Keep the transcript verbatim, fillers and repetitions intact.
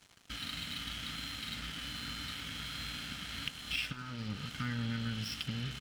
Child, if I remember this game.